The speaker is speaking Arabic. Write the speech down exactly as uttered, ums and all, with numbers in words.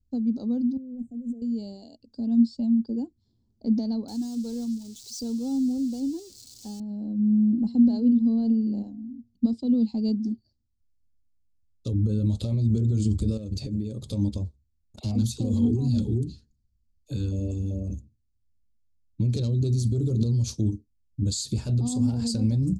فبيبقى برضه حاجة زي كرم الشام وكده، ده لو أنا برّه مول. بس لو جوّه مول دايمًا آمم باحب أوي اللي هو الbuffalo والحاجات دي. طب مطاعم البرجرز وكده بتحبي ايه اكتر مطعم؟ انا نفسي لو أكتر هقول مطعم هقول آه ممكن اقول داديز برجر، ده المشهور، بس في حد آه بصراحة ما احسن جرّبت منه